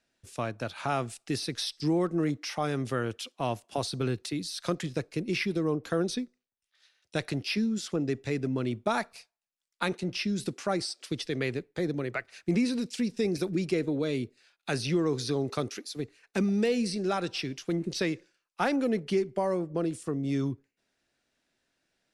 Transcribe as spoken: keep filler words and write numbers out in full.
that have this extraordinary triumvirate of possibilities. Countries that can issue their own currency, that can choose when they pay the money back, and can choose the price at which they may pay the money back. I mean, these are the three things that we gave away as Eurozone countries. I mean, amazing latitude when you can say, I'm going to get, borrow money from you